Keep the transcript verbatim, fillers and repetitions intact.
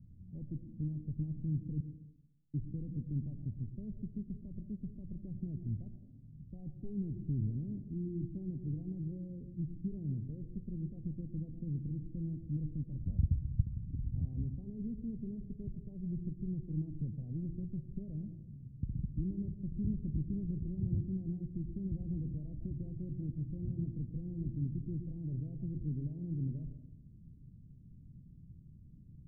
опит по някакъв начин през историята от контакта с СОС и тук това преписва това при тях не е контакт. Това е пълно обслужване и пълна програма за изпиране на тести, в резултат на което обаче е за предишка на мръсен портал. Но това не е единственото нещо, което тази деструктивна формация прави, защото вчера имаме пасивна съпротива за приемането на една изключително важна декларация, която е по отношение на предприемане на политики от страна на държавата за преодоляване на демографската